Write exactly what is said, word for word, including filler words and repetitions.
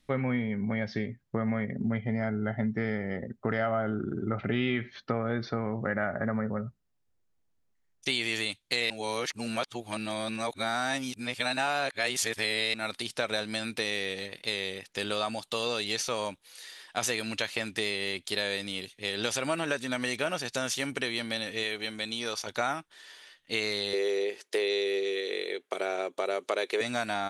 Fue muy, muy así, fue muy, muy genial. La gente coreaba el- los riffs, todo eso, era, era muy bueno. Sí, sí, sí. Eh, Wash, Numa, Tujo, no, no, Gan, de Granada, acá dice este, un artista realmente eh, este, lo damos todo y eso hace que mucha gente quiera venir. Eh, los hermanos latinoamericanos están siempre bienven- eh, bienvenidos acá eh, este, para, para, para que vengan